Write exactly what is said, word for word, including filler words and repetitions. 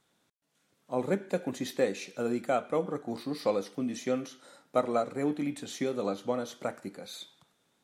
El repte consisteix a dedicar prou recursos a les condicions per a la reutilització de les bones pràctiques.